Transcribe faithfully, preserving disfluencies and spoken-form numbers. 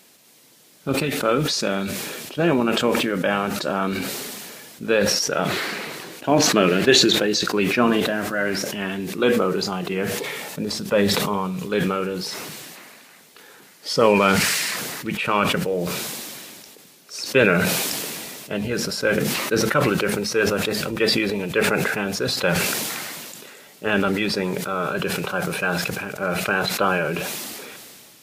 Okay, folks, um, today I want to talk to you about um, this uh, pulse motor. This is basically Johnny Davro's and Lidmotor's idea, and this is based on Lidmotor's solar rechargeable spinner. And here's the circuit. There's a couple of differences. I just, I'm just using a different transistor, and I'm using uh, a different type of fast, uh, fast diode.